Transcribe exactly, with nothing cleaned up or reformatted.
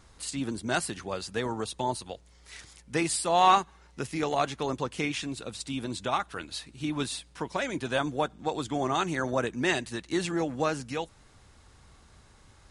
Stephen's message was. They were responsible. They saw the theological implications of Stephen's doctrines. He was proclaiming to them what, what was going on here, what it meant, that Israel was guilty.